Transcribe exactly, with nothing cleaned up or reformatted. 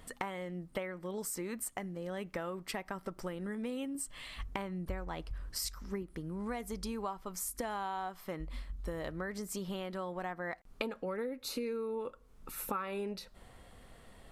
and their little suits, and they like go check out the plane remains, and they're like scraping residue off of stuff and the emergency handle, whatever, in order to find